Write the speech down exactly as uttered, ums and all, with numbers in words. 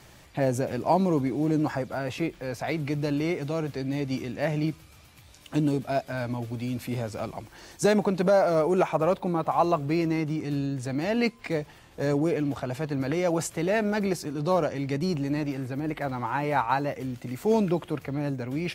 هذا الامر، وبيقول انه هيبقى شيء سعيد جدا لاداره النادي الاهلي انه يبقى موجودين في هذا الامر. زي ما كنت بقى اقول لحضراتكم ما يتعلق بنادي الزمالك والمخالفات الماليه واستلام مجلس الاداره الجديد لنادي الزمالك، انا معايا على التليفون دكتور كمال درويش